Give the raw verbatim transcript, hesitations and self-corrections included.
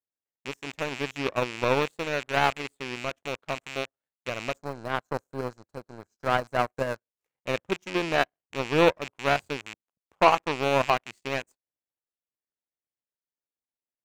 This in turn gives you a lower center of gravity, so you're much more comfortable. You got a much more natural feel as you're taking your strides out there. And it puts you in that you know, real aggressive, proper roller hockey stance.